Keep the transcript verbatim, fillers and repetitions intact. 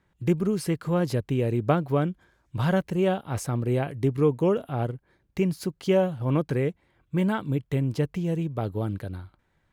ᱰᱤᱵᱽᱨᱩ-ᱥᱚᱤᱠᱷᱳᱣᱟ ᱡᱟᱹᱛᱤᱭᱟᱹᱨᱤ ᱵᱟᱜᱽᱣᱟᱱ ᱵᱷᱟᱨᱚᱛ ᱨᱮᱭᱟᱜ ᱟᱥᱟᱢ ᱨᱮᱭᱟᱜ ᱰᱤᱵᱽᱨᱩᱜᱚᱲ ᱟᱨ ᱛᱤᱱᱥᱩᱠᱤᱭᱟ ᱦᱚᱱᱚᱛ ᱨᱮ ᱢᱮᱱᱟᱜ ᱢᱤᱫᱴᱮᱱ ᱡᱟᱹᱛᱤᱭᱟᱹᱨᱤ ᱵᱟᱜᱽᱣᱟᱱ ᱠᱟᱱᱟ ᱾